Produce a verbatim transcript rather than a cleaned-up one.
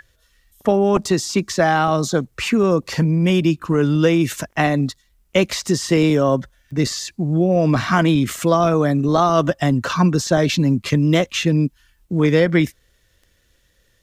four to six hours of pure comedic relief and ecstasy of this warm honey flow and love and conversation and connection with everything.